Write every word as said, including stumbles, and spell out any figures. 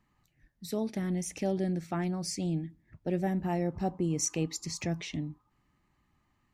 Zoltan is killed in the final scene, but a vampire puppy escapes destruction.